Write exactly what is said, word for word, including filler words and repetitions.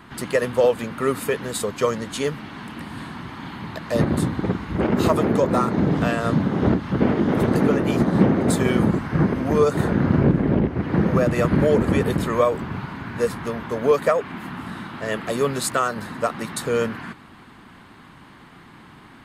to get involved in group fitness or join the gym, and haven't got that um, ability to work where they are motivated throughout the, the, the workout. Um, I understand that they turn